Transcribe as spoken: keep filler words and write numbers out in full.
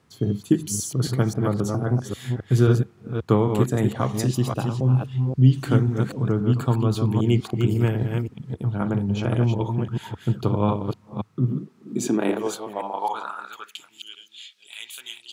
für Tipps, was könnte man da sagen? Also da geht es eigentlich hauptsächlich darum, wie können wir oder wie kann man so wenig Probleme im Rahmen einer Scheidung machen. Und da ist einmal einfach so, wenn man auch eine Antwort gibt.